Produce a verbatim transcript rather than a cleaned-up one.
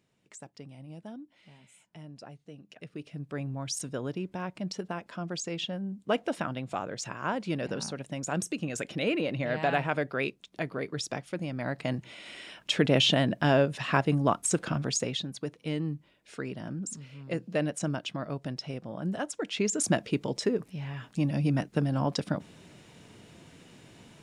accepting any of them. Yes. And I think if we can bring more civility back into that conversation, like the Founding Fathers had, you know, yeah. those sort of things. I'm speaking as a Canadian here, yeah. but I have a great, a great respect for the American tradition of having lots of conversations within freedoms. Mm-hmm. It, then it's a much more open table. And that's where Jesus met people too. Yeah. You know, he met them in all different